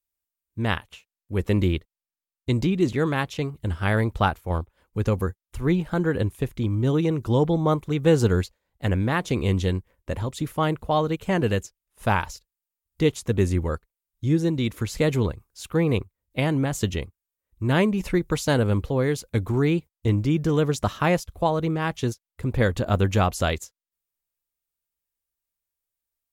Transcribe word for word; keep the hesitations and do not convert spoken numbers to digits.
Match with Indeed. Indeed is your matching and hiring platform with over three hundred fifty million global monthly visitors and a matching engine that helps you find quality candidates fast. Ditch the busy work. Use Indeed for scheduling, screening, and messaging. ninety-three percent of employers agree Indeed delivers the highest quality matches compared to other job sites.